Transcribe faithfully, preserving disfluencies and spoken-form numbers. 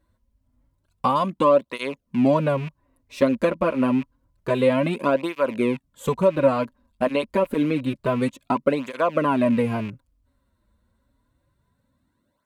ਆਮ ਤੌਰ 'ਤੇ ਮੋਹਨਮ, ਸ਼ੰਕਰਭਰਨਮ, ਕਲਿਆਣੀ ਆਦਿ ਵਰਗੇ ਸੁਖਦ ਰਾਗ ਅਨੇਕਾਂ ਫਿਲਮੀ ਗੀਤਾਂ ਵਿੱਚ ਆਪਣੀ ਜਗ੍ਹਾ ਬਣਾ ਲੈਂਦੇ ਹਨ।